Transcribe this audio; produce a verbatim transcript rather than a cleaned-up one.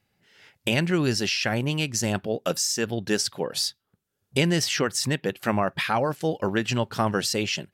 Andrew is a shining example of civil discourse. In this short snippet from our powerful original conversation,